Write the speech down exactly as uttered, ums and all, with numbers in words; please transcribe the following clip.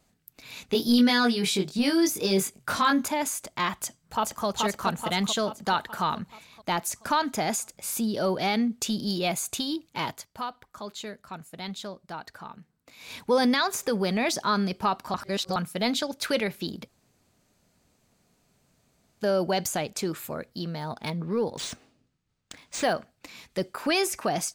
The email you should use is contest at popcultureconfidential dot com. That's contest, C O N T E S T, at popcultureconfidential dot com. We'll announce the winners on the Pop Culture Confidential Twitter feed. The website, too, for email and rules. So, the quiz question